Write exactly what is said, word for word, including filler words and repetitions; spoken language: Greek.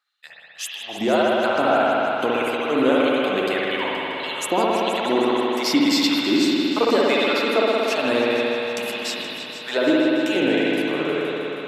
Στο Μουντιάλ Κατάρ, τον ερχόμενο Νοέμβριο και τον Δεκέμβριο, στο άκουσμα της είδησης αυτής, πρώτη αντίδραση θα μπορούσε να είναι τύφλιξη. Δηλαδή, τι εννοεί αυτό, ρε παιδί.